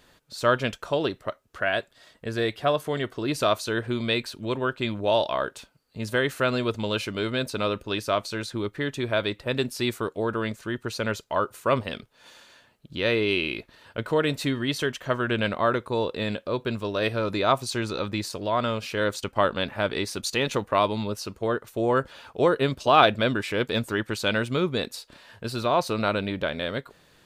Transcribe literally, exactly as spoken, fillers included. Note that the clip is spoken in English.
Sergeant Coley Pratt is a California police officer who makes woodworking wall art. He's very friendly with militia movements and other police officers who appear to have a tendency for ordering three percenters art from him. Yay. According to research covered in an article in Open Vallejo, the officers of the Solano Sheriff's Department have a substantial problem with support for or implied membership in three percenters movements. This is also not a new dynamic.